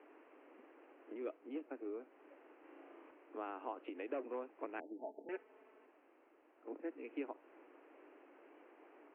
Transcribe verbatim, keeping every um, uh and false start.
nhựa nhiếc các thứ ấy. Và họ chỉ lấy đồng thôi, còn lại thì họ cũng hết, cũng hết. Khi họ